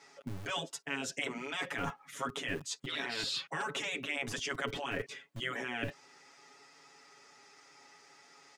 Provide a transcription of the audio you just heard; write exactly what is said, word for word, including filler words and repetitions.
built as a mecca for kids. You yes. had arcade games that you could play. You had